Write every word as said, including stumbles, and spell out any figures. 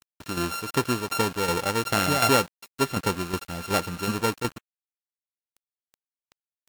cookies. The cookies are so good. Every time, yeah, yeah different cookies this time. So got some gingerbread cookies.